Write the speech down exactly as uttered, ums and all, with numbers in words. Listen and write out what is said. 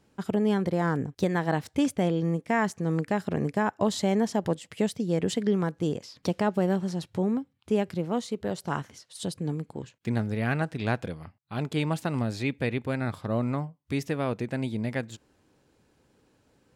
χρονή Ανδριάννα και να γραφτεί στα ελληνικά αστυνομικά χρονικά ως ένας από τους πιο στιγερούς εγκληματίες. Και κάπου εδώ θα σας πούμε τι ακριβώς είπε ο Στάθης στους αστυνομικούς. Την Ανδριάννα τη λάτρευα. Αν και ήμασταν μαζί περίπου έναν χρόνο, πίστευα ότι ήταν η γυναίκα της